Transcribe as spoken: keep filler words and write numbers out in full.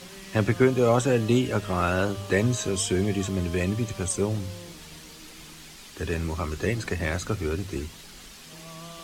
Han begyndte også at le og græde, danse og synge ligesom en vanvittig person. Da den muhammedanske hersker hørte det,